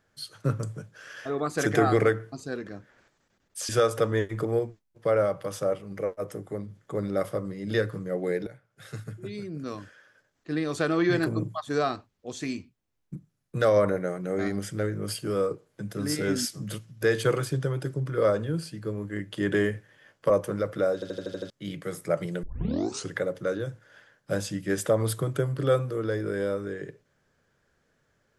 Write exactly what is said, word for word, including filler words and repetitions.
Algo más Se te cercano, ocurre más cerca. quizás también como para pasar un rato con, con la familia, con mi abuela. Lindo. Qué lindo. O sea, no Y viven en tu como, misma ciudad, ¿o sí? no, no, no, no Ah, vivimos en la misma ciudad. qué Entonces, lindo. r- de hecho, recientemente cumplió años y como que quiere pato en la playa y pues la mina cerca de la playa. Así que estamos contemplando la idea de